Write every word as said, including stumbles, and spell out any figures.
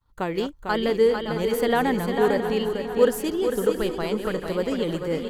கழி அல்லது நெரிசலான நங்கூரத்தில் ஒரு சிறிய துடுப்பைப் பயன்படுத்துவது எளிது.